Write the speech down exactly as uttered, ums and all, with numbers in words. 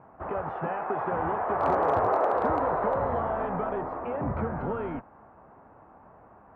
Gun snap as they'll look to throw. To the goal line, but it's incomplete.